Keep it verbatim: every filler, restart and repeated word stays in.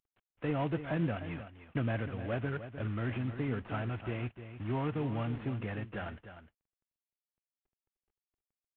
They all depend on you. No matter the weather, emergency, or time of day, you're the ones who get it done.